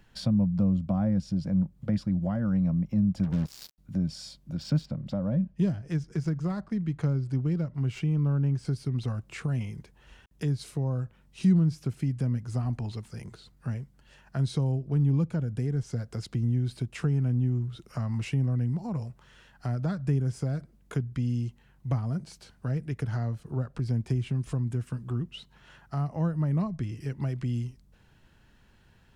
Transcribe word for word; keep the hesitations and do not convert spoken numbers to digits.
some of those biases and basically wiring them into this this the system. Is that right? Yeah, it's, it's exactly because the way that machine learning systems are trained is for humans to feed them examples of things, right? And so when you look at a data set that's being used to train a new uh, machine learning model, uh, that data set could be balanced, right? They could have representation from different groups, uh, or it might not be. It might be